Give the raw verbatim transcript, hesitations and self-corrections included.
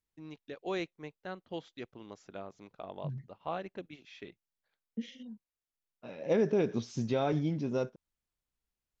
Kesinlikle o ekmekten tost yapılması lazım kahvaltıda. Harika bir şey. Evet, evet, o sıcağı yiyince zaten